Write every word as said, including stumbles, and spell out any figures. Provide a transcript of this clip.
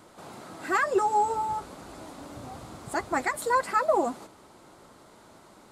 Hallo! Sag mal ganz laut Hallo!